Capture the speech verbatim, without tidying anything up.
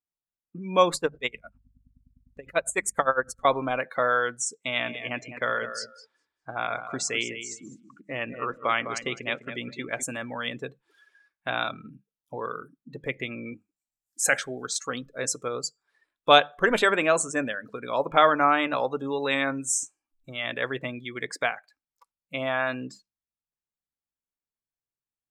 most of beta. They cut six cards, problematic cards, and, and anti-cards. Uh, Crusades, Crusades and Earthbind was taken out for being too S and M oriented, um, or depicting sexual restraint, I suppose. But pretty much everything else is in there, including all the Power Nine, all the dual lands, and everything you would expect. And